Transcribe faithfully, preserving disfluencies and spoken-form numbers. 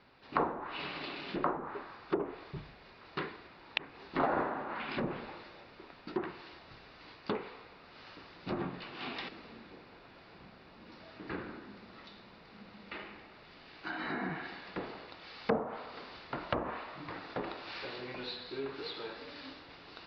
Just do it this way.